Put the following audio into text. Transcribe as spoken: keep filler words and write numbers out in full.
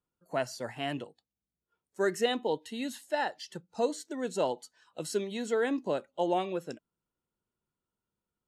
requests are handled. For example, to use Fetch to post the results of some user input along with an